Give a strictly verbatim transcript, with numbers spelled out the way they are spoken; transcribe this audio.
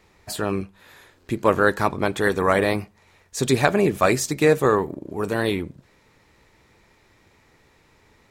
People are very complimentary of the writing. So do you have any advice to give, or were there any